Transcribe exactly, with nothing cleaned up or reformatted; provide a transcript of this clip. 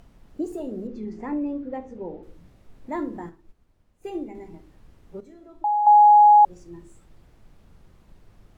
にせんにじゅうさんねんくがつ号ナンバーせんななひゃくごじゅうろくをお送りします。